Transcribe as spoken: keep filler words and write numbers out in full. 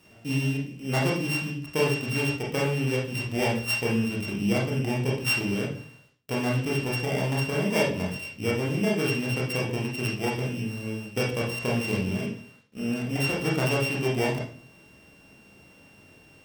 I nawet jeśli ktoś gdzieś popełnił jakiś błąd w swoim życiu i ja ten błąd opisuję, to mam też taką on ma swoją godność. Ja go nie mogę zmieszać całkowicie z błotem i zdeptać z tą ziemię. Muszę wykazać jego błąd